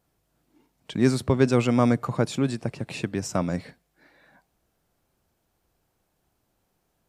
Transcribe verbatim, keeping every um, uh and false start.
Czyli Jezus powiedział, że mamy kochać ludzi tak jak siebie samych.